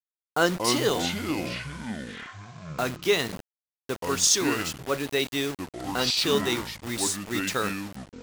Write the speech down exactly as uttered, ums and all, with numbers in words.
Until, Until. Again, the pursuers, what do they do? Until they re- return.